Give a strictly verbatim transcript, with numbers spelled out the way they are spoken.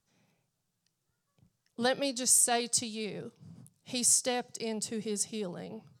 Let me just say to you, he stepped into his healing.